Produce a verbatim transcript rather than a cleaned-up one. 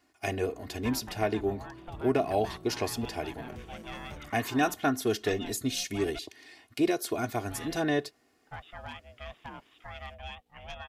eine Unternehmensbeteiligung oder auch geschlossene Beteiligungen. Einen Finanzplan zu erstellen ist nicht schwierig. Geh dazu einfach ins Internet